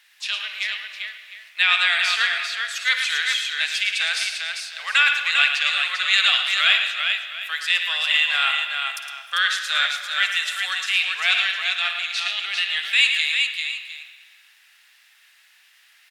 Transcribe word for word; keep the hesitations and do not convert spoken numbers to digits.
Children here? Now, there are certain scriptures that teach us that we're not to be like children, we're to be adults, right? For example, in First Corinthians fourteen, brethren, do not be children in your thinking,